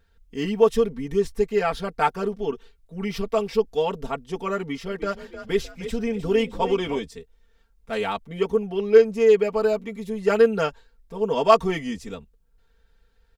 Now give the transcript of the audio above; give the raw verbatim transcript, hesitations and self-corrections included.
এই বছর বিদেশ থেকে আসা টাকার উপর কুড়ি শতাংশ কর ধার্য করার বিষয়টা বেশ কিছুদিন ধরেই খবরে রয়েছে, তাই আপনি যখন বললেন যে এ ব্যাপারে আপনি কিছুই জানেন না, তখন অবাক হয়ে গিয়েছিলাম।